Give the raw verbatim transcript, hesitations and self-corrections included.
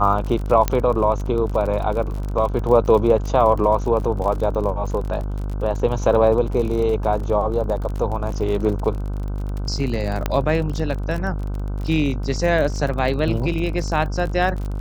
हाँ कि प्रॉफिट और लॉस के ऊपर है, अगर प्रॉफिट हुआ तो भी अच्छा और लॉस हुआ तो बहुत ज़्यादा लॉस होता है। तो ऐसे में सर्वाइवल के लिए एक आध जॉब या बैकअप तो होना चाहिए बिल्कुल। इसीलिए यार, और भाई मुझे लगता है ना कि जैसे सर्वाइवल के लिए के साथ साथ यार